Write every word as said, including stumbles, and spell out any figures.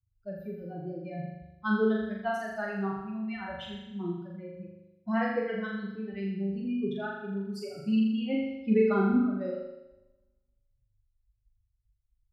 Curfew लगा दिया गया है। आंदोलनकर्ता सरकारी नौकरियों में आरक्षण की मांग कर रहे थे। भारत के प्रधानमंत्री नरेंद्र मोदी ने गुजरात के लोगों से अपील की है कि वे कानून और व्यवस्था